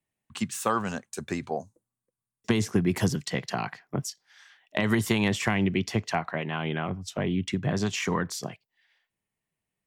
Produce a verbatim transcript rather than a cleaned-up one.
keep serving it to people? Basically because of TikTok. That's everything is trying to be TikTok right now, you know. That's why YouTube has its shorts. Like